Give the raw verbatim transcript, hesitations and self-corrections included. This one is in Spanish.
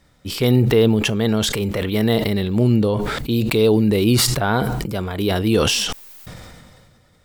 y gente mucho menos que interviene en el mundo y que un deísta llamaría Dios.